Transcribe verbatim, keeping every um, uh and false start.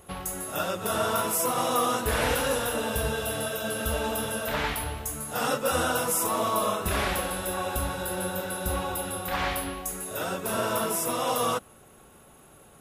أبا صالح أبا صالح أبا صالح